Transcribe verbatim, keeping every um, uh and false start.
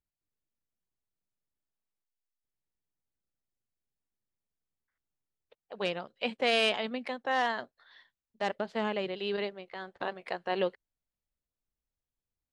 Bueno, este, a mí me encanta dar paseos al aire libre, me encanta, me encanta lo